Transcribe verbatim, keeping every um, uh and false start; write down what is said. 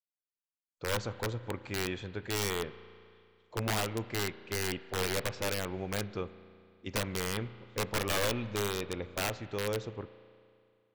Todas esas cosas porque yo siento que como algo que, que podría pasar en algún momento. Y también eh, por el lado del, de- del espacio y todo eso, porque